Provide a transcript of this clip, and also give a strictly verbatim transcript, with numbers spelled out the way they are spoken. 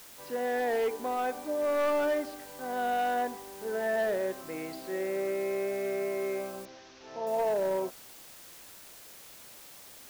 Take my voice and let me sing. Oh,